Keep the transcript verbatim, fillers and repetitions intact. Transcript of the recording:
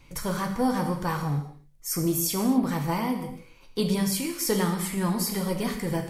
votre rapport à vos parents. Soumission, bravade, et bien sûr, cela influence le regard que va